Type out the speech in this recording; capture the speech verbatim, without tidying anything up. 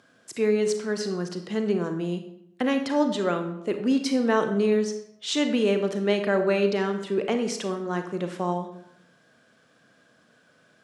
experienced person was depending on me, and I told Jerome that we two mountaineers should be able to make our way down through any storm likely to fall.